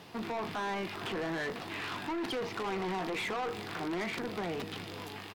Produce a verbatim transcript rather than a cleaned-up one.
point four five kilohertz. We're just going to have a short commercial break.